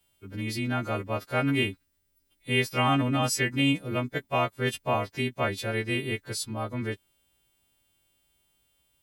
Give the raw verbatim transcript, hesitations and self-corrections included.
Albanese ਨਾਲ ਗੱਲਬਾਤ ਕਰਨਗੇ। ਇਸ ਦੌਰਾਨ ਉਹਨਾਂ ਸਿਡਨੀ ਓਲੰਪਿਕ ਪਾਰਕ ਵਿੱਚ ਭਾਰਤੀ ਭਾਈਚਾਰੇ ਦੇ ਇੱਕ ਸਮਾਗਮ ਵਿੱਚ